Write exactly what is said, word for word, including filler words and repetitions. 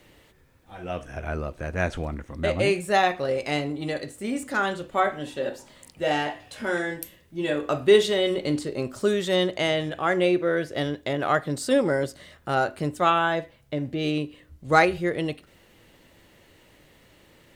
I love that. I love that. That's wonderful. Melanie? Exactly. And, you know, it's these kinds of partnerships that turn, you know, a vision into inclusion, and our neighbors and, and our consumers uh, can thrive and be right here in the